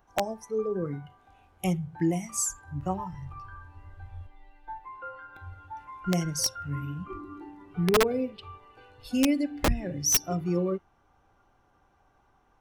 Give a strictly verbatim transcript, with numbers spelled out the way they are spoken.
of the Lord and bless God. Let us pray. Lord, hear the prayers of your